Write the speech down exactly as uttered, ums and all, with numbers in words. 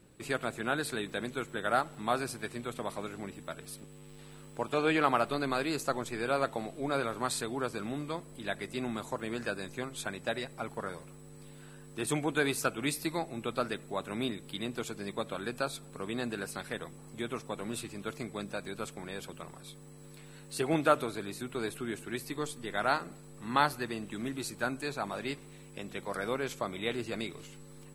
Policías nacionales, el Ayuntamiento desplegará más de setecientos trabajadores municipales. Por todo ello, la Maratón de Madrid está considerada como una de las más seguras del mundo y la que tiene un mejor nivel de atención sanitaria al corredor. Desde un punto de vista turístico, un total de cuatro mil quinientos setenta y cuatro atletas provienen del extranjero y otros cuatro mil seiscientos cincuenta de otras comunidades autónomas. Según datos del Instituto de Estudios Turísticos, llegarán más de veintiún mil visitantes a Madrid entre corredores, familiares y amigos.